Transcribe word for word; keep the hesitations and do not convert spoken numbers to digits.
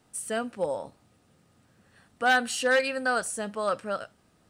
simple. But I'm sure even though it's simple, it pro